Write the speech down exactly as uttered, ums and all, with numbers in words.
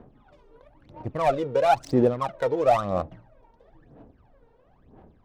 che prova a liberarsi della marcatura